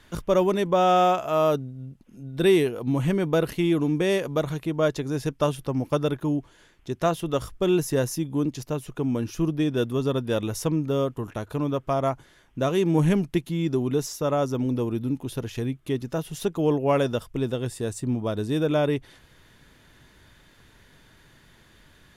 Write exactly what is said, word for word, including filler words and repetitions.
خبرونه به درې مهمه برخې لومبه برخه کې به چکزی صاحب تاسو ته مقدر کوو چې تاسو د خپل سیاسي ګوند چې تاسو کوم منشور دی د دوه زره دیارلسم د ټولټاکنو دپاره د هغې مهم ټکي د ولس سره زموږ د اورېدونکو سره شریک کړئ چې تاسو څه کول غواړئ د خپلې دغه سیاسي مبارزې د لارې.